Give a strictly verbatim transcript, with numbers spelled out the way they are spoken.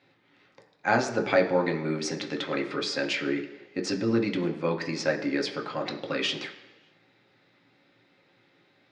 As the pipe organ moves into the twenty-first century, its ability to invoke these ideas for contemplation through